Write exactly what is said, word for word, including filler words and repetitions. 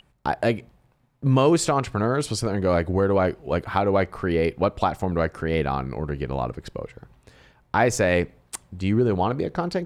I like most entrepreneurs will sit there and go like, where do I, like, how do I create, what platform do I create on in order to get a lot of exposure? I say, do you really want to be a content